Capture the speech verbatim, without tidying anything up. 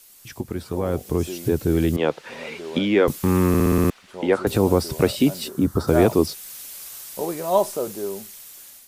присылают, просят ты это или нет. И м- я хотел вас спросить и посоветоваться.